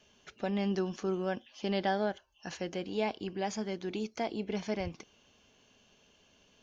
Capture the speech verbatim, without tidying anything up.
Disponen de un furgón generador, cafetería y plazas de turistas y preferentes.